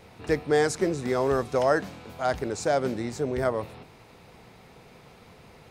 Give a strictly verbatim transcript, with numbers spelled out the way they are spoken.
Dick Maskins, the owner of Dart, back in the seventies, and we have a